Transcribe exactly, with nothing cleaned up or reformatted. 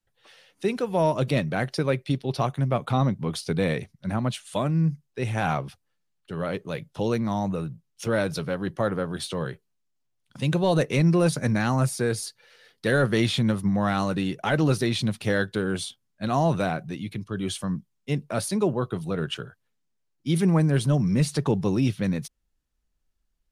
Think of all, again, back to like people talking about comic books today and how much fun they have to write, like pulling all the threads of every part of every story. Think of all the endless analysis, derivation of morality, idolization of characters, and all of that that you can produce from in a single work of literature, even when there's no mystical belief in its